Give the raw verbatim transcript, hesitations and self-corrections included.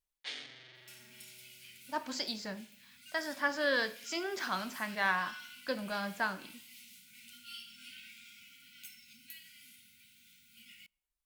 他不是医生，但是他是经常参加各种各样的葬礼。